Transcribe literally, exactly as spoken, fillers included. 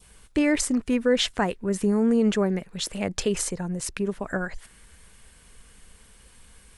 Fierce and feverish fight was the only enjoyment which they had tasted on this beautiful earth.